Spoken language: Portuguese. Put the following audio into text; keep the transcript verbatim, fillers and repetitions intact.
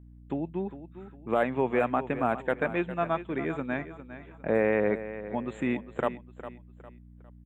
tudo vai envolver a matemática, até mesmo na natureza, né? É, quando se tra